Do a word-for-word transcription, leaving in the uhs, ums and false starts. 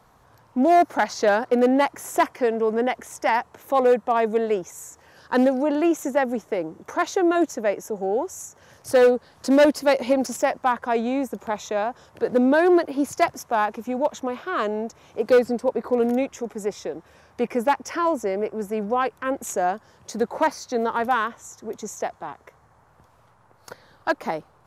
more pressure in the next second or the next step, followed by release. And the release is everything. Pressure motivates a horse. So to motivate him to step back, I use the pressure. But the moment he steps back, if you watch my hand, it goes into what we call a neutral position, because that tells him it was the right answer to the question that I've asked, which is step back. Okay,